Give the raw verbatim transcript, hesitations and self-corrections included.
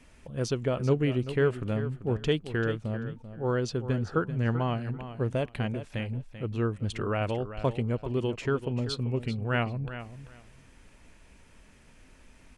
as have got nobody to care for them, or take care of them, or as have been hurt in their mind, or that kind of thing, observed Mister Rattle, plucking up a little cheerfulness and looking round.